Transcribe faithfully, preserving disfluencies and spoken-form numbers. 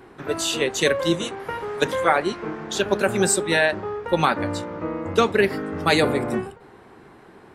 być cierpliwi, wytrwali, że potrafimy sobie pomagać. Dobrych majowych dni.